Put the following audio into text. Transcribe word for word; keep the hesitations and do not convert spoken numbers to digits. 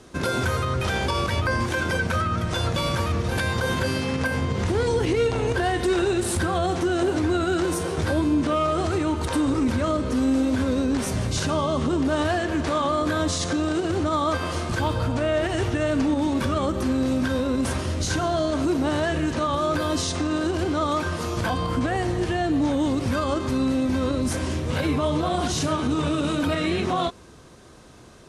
Kul himmet üstadımız, onda yoktur yadımız. Şah-ı Merdan aşkına hak ve muradımız. Şah-ı Merdan aşkına hak ve muradımız. Eyvallah Şah'ım eyvallah.